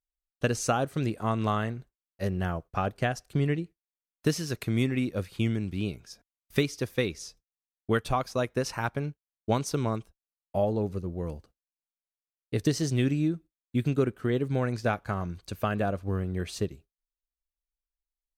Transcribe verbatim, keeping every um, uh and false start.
that aside from the online and now podcast community, this is a community of human beings, face to face, where talks like this happen once a month all over the world. If this is new to you, you can go to creative mornings dot com to find out if we're in your city.